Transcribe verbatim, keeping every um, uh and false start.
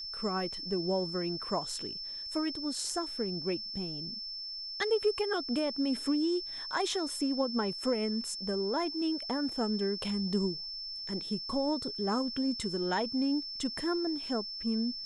cried the Wolverine crossly, for it was suffering great pain. "And if you cannot get me free, I shall see what my friends, the lightning and thunder, can do." And he called loudly to the lightning to come and help him